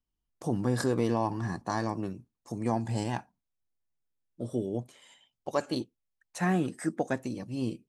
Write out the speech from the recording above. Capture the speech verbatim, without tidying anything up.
ผมไปเคยไปลองหาใต้รอบหนึ่งผมยอมแพ้อะโอ้โหปกติใช่คือปกติอะพี่